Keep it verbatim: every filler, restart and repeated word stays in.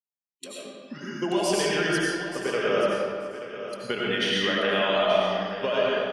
Yep. The Wilson injury is a bit of a, a bit of an issue right now, but